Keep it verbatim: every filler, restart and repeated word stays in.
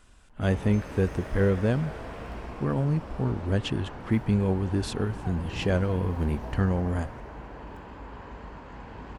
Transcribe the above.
I think that the pair of them were only poor wretches creeping over this earth in the shadow of an eternal wrath.